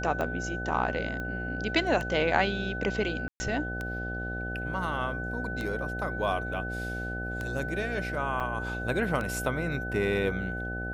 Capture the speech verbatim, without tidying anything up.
città da visitare? Mm, dipende da te, hai preferenze? Ma oddio, in realtà guarda, la Grecia, la Grecia onestamente mh,